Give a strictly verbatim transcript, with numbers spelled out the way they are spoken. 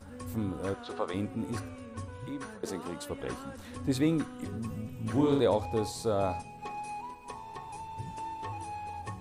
äh, zu verwenden, ist ebenfalls ein Kriegsverbrechen. Deswegen wurde auch das äh,